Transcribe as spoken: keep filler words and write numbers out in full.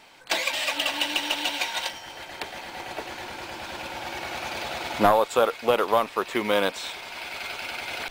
Now let's let it, let it run for two minutes.